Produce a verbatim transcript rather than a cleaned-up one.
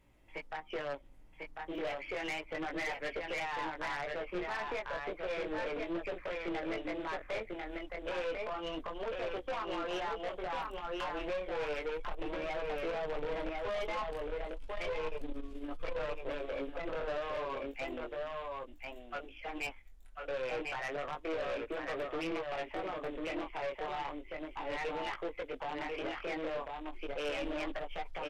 espacios diversiones enormes de protección a esas infancias, así que el inicio fue finalmente el martes, finalmente el martes, con, con mucho entusiasmo, había mucha avidez de, de esa comunidad educativa de volver a la escuela, volver a la escuela, nosotros el, el centro quedó, el centro quedó en condiciones Eh, para lo rápido del tiempo que tuvimos para hacerlo, que tuvimos adecuadas algún ajuste que podamos ir haciendo eh, mientras ya está